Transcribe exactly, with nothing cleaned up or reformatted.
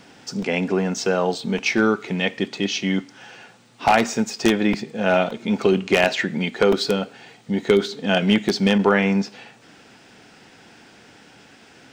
ganglion cells, mature connective tissue. High sensitivity uh, include gastric mucosa, mucous, uh, mucous membranes,